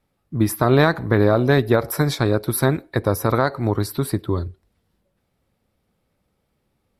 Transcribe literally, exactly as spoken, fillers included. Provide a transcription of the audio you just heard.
Biztanleak bere alde jartzen saiatu zen eta zergak murriztu zituen.